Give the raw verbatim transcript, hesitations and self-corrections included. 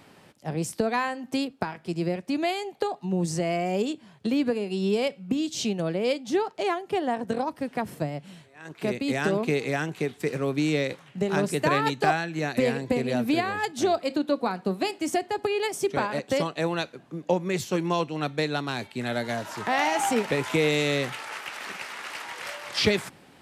ristoranti, parchi divertimento, musei, librerie, bici noleggio e anche l'Hard Rock Caffè. Anche, e, anche, e anche ferrovie, dello anche Stato, Trenitalia per, e anche per le il viaggio cose. E tutto quanto. ventisette aprile si cioè, parte. È, son, è una, ho messo in moto una bella macchina, ragazzi. Eh sì. Perché c'è